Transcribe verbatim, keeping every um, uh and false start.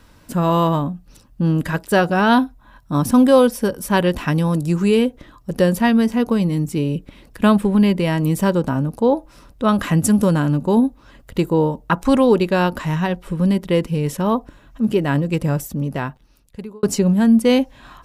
그래서 음, 각자가 어, 선교사를 다녀온 이후에 어떤 삶을 살고 있는지 그런 부분에 대한 인사도 나누고 또한 간증도 나누고 그리고 앞으로 우리가 가야 할 부분들에 대해서 함께 나누게 되었습니다. 그리고 지금 현재